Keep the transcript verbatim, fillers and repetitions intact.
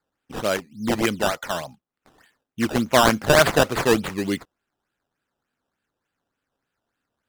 site, medium dot com. You can find past episodes of the week